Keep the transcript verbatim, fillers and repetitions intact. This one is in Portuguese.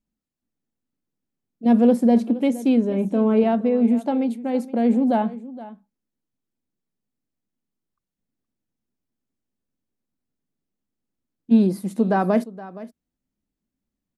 na velocidade que precisa. Então a I A veio justamente para isso, para ajudar. Isso, estudar bastante.